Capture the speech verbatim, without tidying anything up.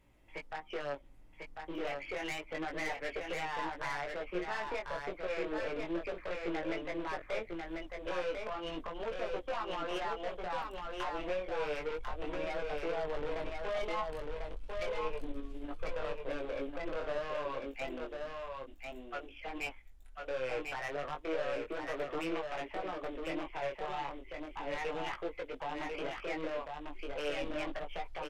espacios y acciones en orden a proteger a esas infancias, así que el inicio fue finalmente en martes, finalmente en martes, con, con mucho entusiasmo, había mucha avidez de, de esa comunidad educativa de volver a la escuela, volver a la escuela, nosotros el, el centro quedó, el centro quedó en condiciones Eh, para lo rápido del tiempo que tuvimos para hacerlo, en condiciones adecuadas, a ver algún ajuste que podamos ir haciendo eh, mientras ya está